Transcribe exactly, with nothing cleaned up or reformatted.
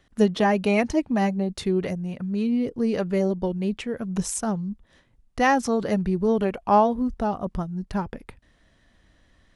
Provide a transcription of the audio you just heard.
The gigantic magnitude and the immediately available nature of the sum dazzled and bewildered all who thought upon the topic.